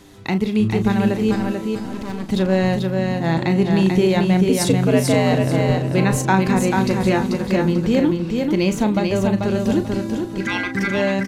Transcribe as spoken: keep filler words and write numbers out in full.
ඇඳිරි නීතිය පනවලා තියෙනවා. තරව ඇඳිරි නීතිය යම් යම් ඩිස්ට්‍රික්ට් වලට වෙනස් ආකාරයකට ක්‍රියාත්මක කරමින් තියෙනවා. ඉතින් ඒ සම්බන්ධව වන තොරතුරු